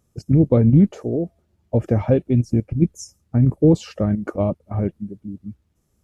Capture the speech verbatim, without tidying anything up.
ist nur bei Lütow auf der Halbinsel Gnitz ein Großsteingrab erhalten geblieben.